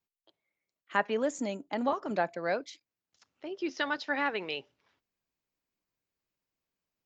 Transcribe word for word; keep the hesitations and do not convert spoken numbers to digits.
Happy listening and welcome, Doctor Roach. Thank you so much for having me.